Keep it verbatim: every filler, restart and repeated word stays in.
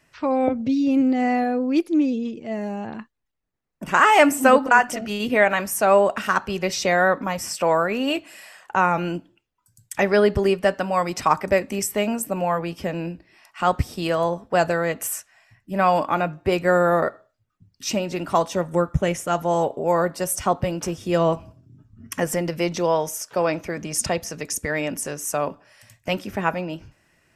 for being uh, with me. Uh, Hi, I'm so glad to be here, and I'm so happy to share my story. Um, I really believe that the more we talk about these things, the more we can help heal, whether it's, you know, on a bigger changing culture of workplace level, or just helping to heal as individuals going through these types of experiences. So thank you for having me.